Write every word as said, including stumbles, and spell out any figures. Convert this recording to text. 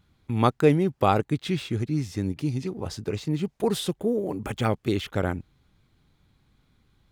مقٲمی پارکہٕ چھ شہری زندگی ہنٛز وۄسہٕ درۄسہٕ نش پرسکون بچاو پیش کران۔